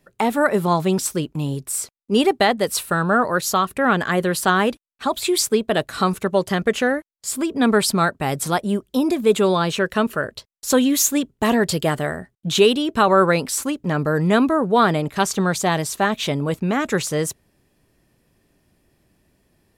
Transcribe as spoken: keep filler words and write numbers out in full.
Ever-evolving sleep needs. Need a bed that's firmer or softer on either side? Helps you sleep at a comfortable temperature? Sleep Number Smart Beds let you individualize your comfort, so you sleep better together. J D Power ranks Sleep Number number one in customer satisfaction with mattresses